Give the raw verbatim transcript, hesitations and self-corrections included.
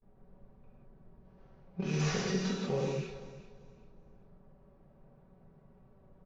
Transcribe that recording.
Жуть, ты тупой.